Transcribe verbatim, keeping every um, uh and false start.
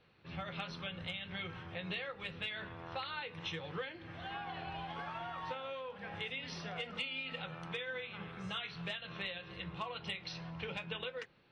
Her husband, Andrew, and they're with their five children. So it is indeed a very nice benefit in politics to have delivered